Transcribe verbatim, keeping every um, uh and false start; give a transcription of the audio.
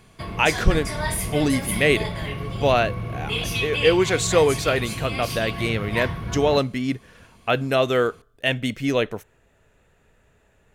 I couldn't believe he made it. But uh, it, it was just so exciting cutting up that game. I mean, Joel Embiid, another M V P like performance.